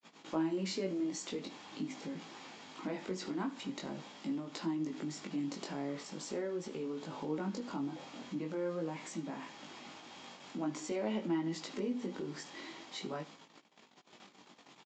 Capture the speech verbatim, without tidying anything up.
Finally she administered ether. Her efforts were not futile. In no time the goose began to tire, so Sarah was able to hold on to Cumma and give her a relaxing bath. Once Sarah had managed to bathe the goose, she wiped